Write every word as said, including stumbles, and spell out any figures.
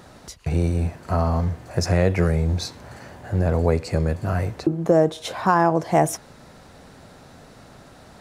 He um, has had dreams and that awake him at night. The child has